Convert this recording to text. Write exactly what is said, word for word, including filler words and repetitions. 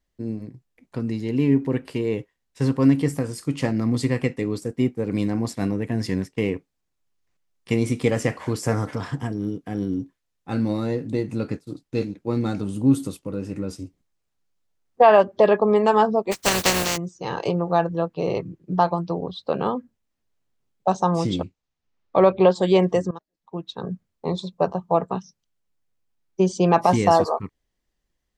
mm, con D J Libby porque se supone que estás escuchando música que te gusta a ti y termina mostrándote canciones que, que ni siquiera se ajustan a tu- al, al, al modo de, de lo que tú, del, bueno, a los gustos, por decirlo así. Claro, te recomienda más lo que está en tendencia en lugar de lo que va con tu gusto, ¿no? Pasa mucho. Sí, O lo que los oyentes más escuchan en sus plataformas. Sí, sí, me ha sí, eso es pasado. correcto.